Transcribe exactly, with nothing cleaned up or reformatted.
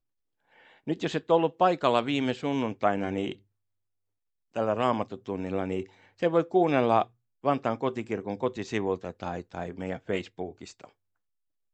Nyt jos et ollut paikalla viime sunnuntaina, niin tällä raamattutunnilla, niin se voi kuunnella Vantaan kotikirkon kotisivulta tai, tai meidän Facebookista.